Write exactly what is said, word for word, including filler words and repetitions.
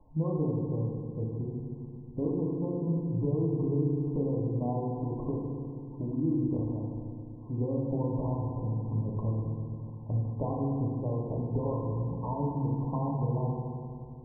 Mother said, said she, there's a certain very great fairy married to a prince who really don't know. She therefore banished him from her presence, and established herself at Dora, eyeing the calm delight